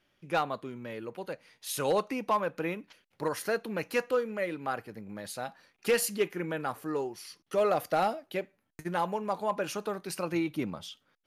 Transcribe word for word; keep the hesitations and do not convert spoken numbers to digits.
την γκάμα του email. Οπότε σε ό,τι είπαμε πριν προσθέτουμε και το email marketing μέσα και συγκεκριμένα flows και όλα αυτά και δυναμώνουμε ακόμα περισσότερο τη στρατηγική μας.